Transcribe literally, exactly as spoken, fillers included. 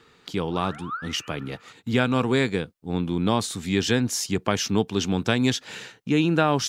que ao lado, em Espanha. E à Noruega, onde o nosso viajante se apaixonou pelas montanhas, e ainda aos